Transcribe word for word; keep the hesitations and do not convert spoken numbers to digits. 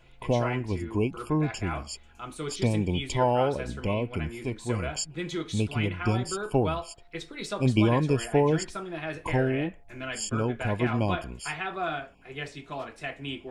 crowned with great fir trees, um, so standing tall and dark and thick ranks, making a dense forest. Well, and beyond this forest, cold, snow-covered mountains. I have a, I guess you call it a technique.